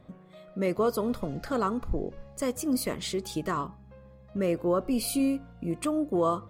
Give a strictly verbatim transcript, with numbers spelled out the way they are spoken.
美国总统特朗普在竞选时提到，美国必须与中国